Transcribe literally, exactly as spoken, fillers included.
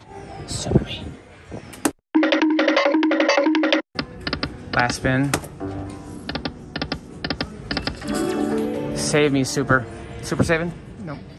Super me. Last spin. Save me, super. Super saving? Nope.